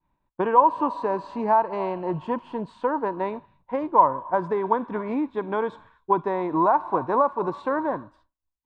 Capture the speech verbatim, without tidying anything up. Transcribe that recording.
But it also says she had an Egyptian servant named Hagar. As they went through Egypt, notice what they left with. They left with a servant.